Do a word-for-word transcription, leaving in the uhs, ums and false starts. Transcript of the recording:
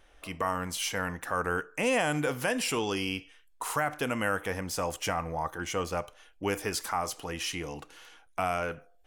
Bucky Barnes, Sharon Carter, and eventually Captain America himself, John Walker, shows up with his cosplay shield. Uh,